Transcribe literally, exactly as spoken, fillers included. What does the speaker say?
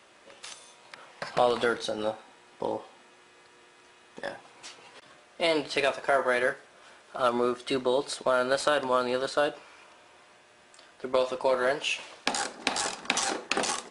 All the dirt's in the bowl. Yeah. And to take off the carburetor, I'll remove two bolts, one on this side and one on the other side. They're both a quarter inch.